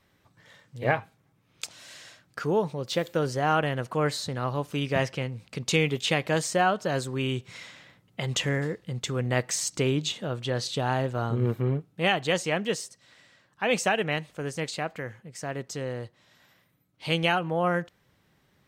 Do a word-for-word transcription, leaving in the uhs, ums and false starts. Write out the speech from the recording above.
Yeah. yeah. Cool. Well, check those out. And of course, you know, hopefully you guys can continue to check us out as we enter into a next stage of Just Jive. Um, mm-hmm. Yeah, Jesse, I'm just, I'm excited, man, for this next chapter. Excited to hang out more,